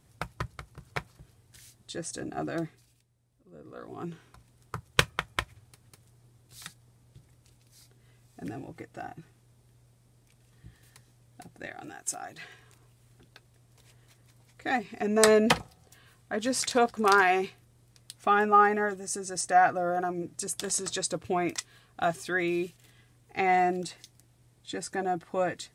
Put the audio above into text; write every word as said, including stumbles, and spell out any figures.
just another littler one. And then we'll get that up there on that side. Okay, and then I just took my fine liner. This is a Staedtler, and I'm just, this is just a point uh, three, and just gonna put